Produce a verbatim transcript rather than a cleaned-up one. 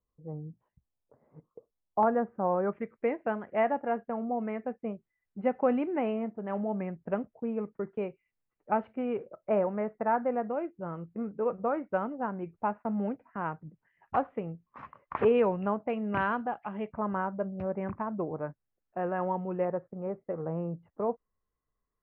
Gente, olha só, eu fico pensando, era para ser um momento assim de acolhimento, né? Um momento tranquilo, porque acho que é, o mestrado ele é dois anos. Em do- Dois anos, amigo, passa muito rápido. Assim, eu não tenho nada a reclamar da minha orientadora. Ela é uma mulher assim excelente,